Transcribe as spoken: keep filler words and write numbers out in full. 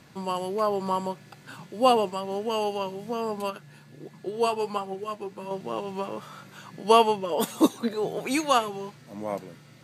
Mama, wobble, mama, wobble, mama, wobble, mama, wobble, mama, wobble, mama, wobble, mama, wobble, mama, wobble, mama. You wobble. I'm wobbling.